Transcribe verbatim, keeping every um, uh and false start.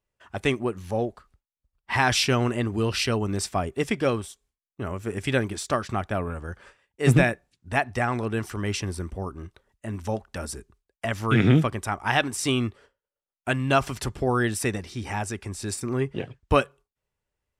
I think what Volk has shown and will show in this fight, if it goes, you know, if if he doesn't get starch knocked out or whatever, is mm-hmm. that that download information is important, and Volk does it every mm-hmm. fucking time. I haven't seen enough of Topuria to say that he has it consistently, yeah. but